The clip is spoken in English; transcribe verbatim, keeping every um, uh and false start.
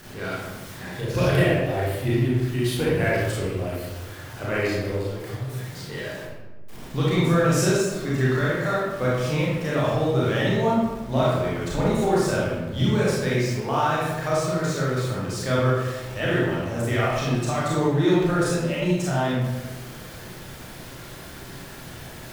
Yeah. yeah. But again, like you, you, you split that between like amazing goals and kind of things. Yeah. Looking for an assist with your credit card, but can't get a hold of anyone? Luckily, with twenty-four seven U S-based live customer service from Discover, everyone has the option to talk to a real person anytime,